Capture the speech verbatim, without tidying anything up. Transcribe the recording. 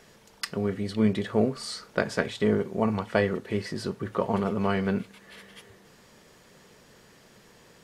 with his wounded horse. That's actually one of my favourite pieces that we've got on at the moment.